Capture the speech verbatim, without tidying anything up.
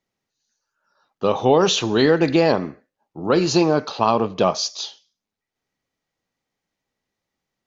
The horse reared again, raising a cloud of dust.